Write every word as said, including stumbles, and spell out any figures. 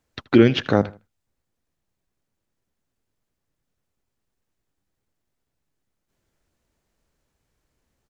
grande, cara.